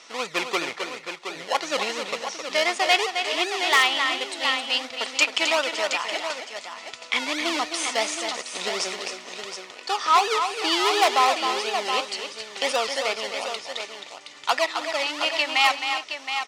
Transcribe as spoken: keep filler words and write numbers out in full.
बिल्कुल नहीं। What is the reason for this? There is a very thin line between being particular with your diet and then being obsessed with losing weight. So how you feel about losing weight is also very important. अगर हम कहेंगे कि मैं